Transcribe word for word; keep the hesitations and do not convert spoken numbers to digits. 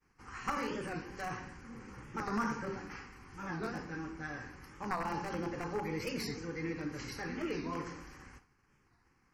hariduselt matemaatikat ma olen lõpetanud omal ajal Tallinna Pedagoogilise Instituudi, nüüd on ta siis Tallinna Ülikool.